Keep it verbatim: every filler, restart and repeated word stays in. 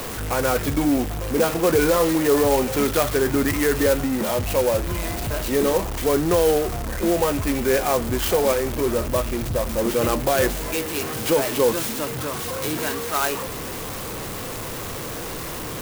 And uh, to do, we have to go the long way around to just to do the Airbnb and showers. You know? But now, woman things they have the shower enclosures back in stock, but we're gonna buy just, just. Just, just, just. You can try.